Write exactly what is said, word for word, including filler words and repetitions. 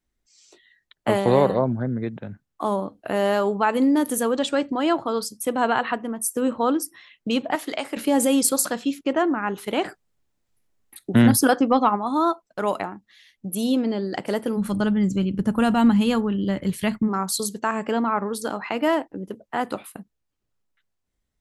الخضار اه اه مهم جدا. اه آه، وبعدين تزودها شوية مية وخلاص، تسيبها بقى لحد ما تستوي خالص. بيبقى في الآخر فيها زي صوص خفيف كده مع الفراخ، وفي امم. نفس الوقت بيبقى طعمها رائع. دي من الأكلات المفضلة بالنسبة لي. بتاكلها بقى ما هي والفراخ مع الصوص بتاعها كده مع الرز أو حاجة، بتبقى تحفة.